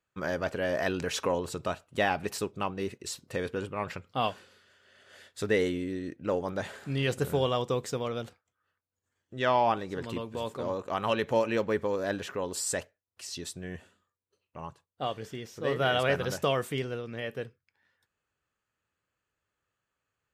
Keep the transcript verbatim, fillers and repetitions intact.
vad heter det, Elder Scrolls och ett jävligt stort namn i tv-spelsbranschen. Ja. Så det är ju lovande. Nyaste Fallout också var det väl? Ja, han ligger som väl typ bakom. Han håller på, jobbar ju på Elder Scrolls sex just nu. Bland annat. Ja, precis. Och där, vad heter det? Starfield eller vad det heter.